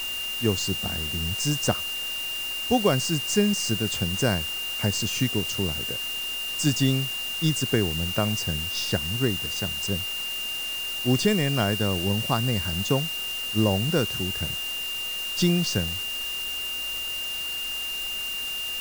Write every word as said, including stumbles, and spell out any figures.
又是百灵之长。不管是真实的存在还是虚构出来的，至今一直被我们当成祥瑞的象征。五千年来的文化内涵中，龙的图腾、精神